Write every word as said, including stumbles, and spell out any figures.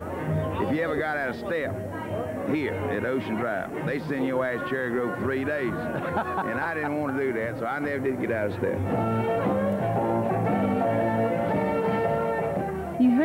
If you ever got out of step here at Ocean Drive, they send your ass Cherry Grove three days. And I didn't want to do that, so I never did get out of step.